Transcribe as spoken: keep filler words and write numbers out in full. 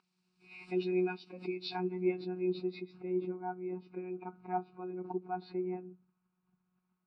Els animals petits s'han de viatjar dins de cistells o gàbies, però en cap cas poden ocupar seient.